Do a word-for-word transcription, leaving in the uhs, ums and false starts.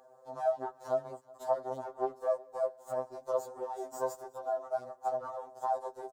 And now you're kind of targeting a group that, that frankly doesn't really exist at the moment. I don't, I don't know how that